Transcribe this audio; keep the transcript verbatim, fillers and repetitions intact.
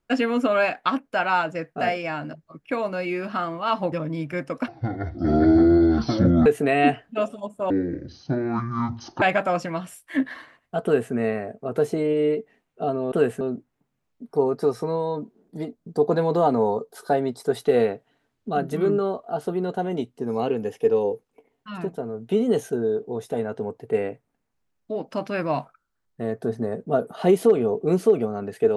私もそれあったら、絶はい。対、あの、今日の夕飯は北海道に行くとか、ですね。そうそうそう、使い方をします。あとですね、私、あの、そうです。こう、ちょっとその、びどこでもドアの使い道として、まあ自分うんうん。の遊びのためにっていうのもあるんですけど、はい。一つあの、ビジネスをしたいなと思ってて、お、例えば。えーっとですね、まあ配送業、運送業なんですけど、